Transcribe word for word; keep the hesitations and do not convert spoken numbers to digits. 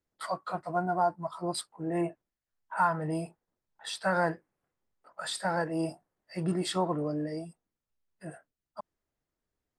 تفكر طب أنا بعد ما أخلص الكلية هعمل إيه؟ هشتغل؟ طب أشتغل إيه؟ هيجيلي شغل ولا إيه؟ كده.